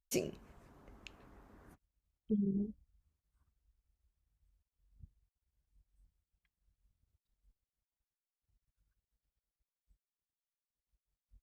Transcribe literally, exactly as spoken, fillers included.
景。嗯，